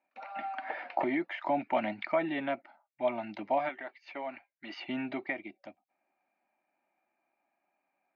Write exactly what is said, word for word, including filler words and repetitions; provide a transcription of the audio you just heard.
Kui üks komponent kallineb, vallandub ahelreaktsioon, mis hindu kergitab.